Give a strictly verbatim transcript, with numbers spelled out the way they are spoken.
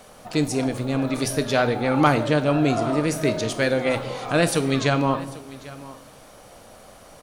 Tutti insieme finiamo di festeggiare, che ormai già da un mese si festeggia, spero che adesso cominciamo